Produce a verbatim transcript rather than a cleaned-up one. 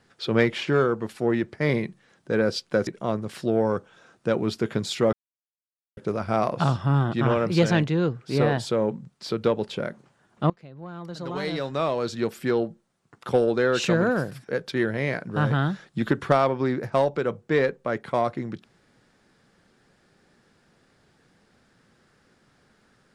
So make sure before you paint that that's, that's on the floor that was the construction of the house. Uh-huh, do you know uh, what I'm yes, saying? Yes, I do. Yeah. So, so, so double check. Okay, well, there's and a the lot way of... you'll know is you'll feel cold air sure. coming to your hand, right? Uh-huh. You could probably help it a bit by caulking